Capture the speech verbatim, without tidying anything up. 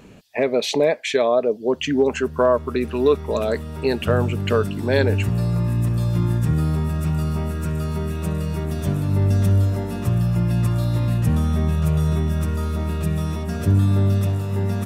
have a snapshot of what you want your property to look like in terms of turkey management.